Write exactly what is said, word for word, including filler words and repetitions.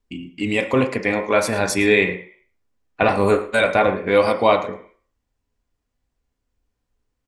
y, y miércoles que tengo clases así de a las dos de la tarde, de dos a cuatro.